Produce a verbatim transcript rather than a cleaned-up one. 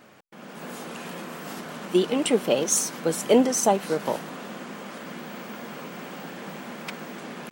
The interface was indecipherable.